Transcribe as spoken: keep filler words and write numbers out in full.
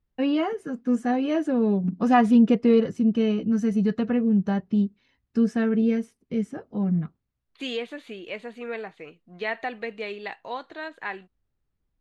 ¿Sabías o tú sabías o, o sea, sin que te, hubiera- sin que, no sé, si yo te pregunto a ti, ¿tú sabrías eso o no? Sí, esa sí, esa sí me la sé. Ya tal vez de ahí las otras,